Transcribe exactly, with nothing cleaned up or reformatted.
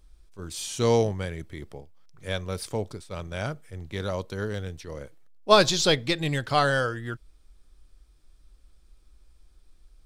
for so many people. And let's focus on that and get out there and enjoy it. Well, it's just like getting in your car or your